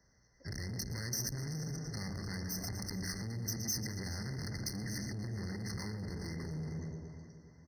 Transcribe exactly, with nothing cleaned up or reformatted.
Rentmeister war bereits ab den frühen siebziger Jahren aktiv in der Neuen Frauenbewegung.